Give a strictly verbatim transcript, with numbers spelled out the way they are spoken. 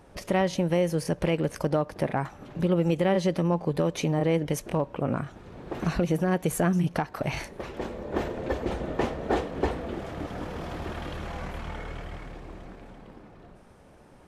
Tražim vezu za pregled kod doktora. Bilo bi mi draže da mogu doći na red bez poklona, ali znate sami kako je.